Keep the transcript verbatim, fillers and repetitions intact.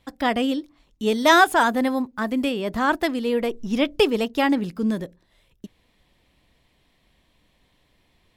കടയിൽ എല്ലാ സാധനവും അതിന്റെ യഥാർത്ഥ വിലയുടെ ഇരട്ടി വിലയ്ക്കാണ് വിൽക്കുന്നത്.